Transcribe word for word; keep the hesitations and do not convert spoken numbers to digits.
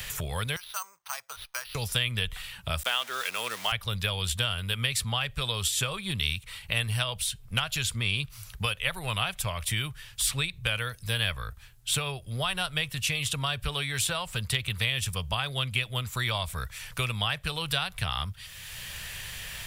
for. And there's some type of special thing that uh, founder and owner Mike Lindell has done that makes MyPillow so unique and helps not just me, but everyone I've talked to sleep better than ever. So why not make the change to MyPillow yourself and take advantage of a buy one, get one free offer? Go to my pillow dot com.